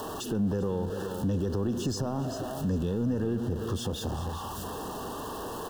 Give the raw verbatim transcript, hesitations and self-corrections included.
하시던 대로 내게 돌이키사 내게 은혜를 베푸소서.